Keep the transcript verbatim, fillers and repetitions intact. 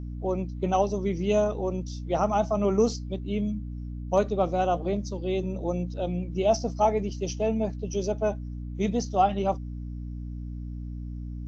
und genauso wie wir. Und wir haben einfach nur Lust, mit ihm heute über Werder Bremen zu reden. Und ähm, die erste Frage, die ich dir stellen möchte, Giuseppe, wie bist du eigentlich auf